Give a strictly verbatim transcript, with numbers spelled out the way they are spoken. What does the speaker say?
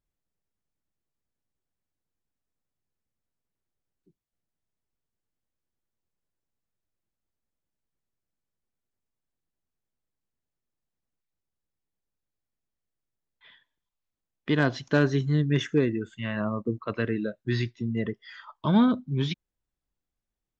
Birazcık daha zihnini meşgul ediyorsun yani anladığım kadarıyla müzik dinleyerek. Ama müzik